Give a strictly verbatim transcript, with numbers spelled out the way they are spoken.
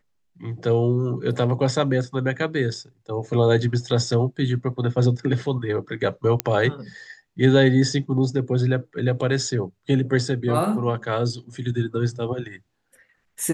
Então, eu tava com essa meta na minha cabeça. Então, eu fui lá na administração, pedi para poder fazer um telefonema para ligar pro meu pai. Ah, E daí, cinco minutos depois, ele, ele apareceu. Porque ele percebeu que, por um ah, acaso, o filho dele não estava ali.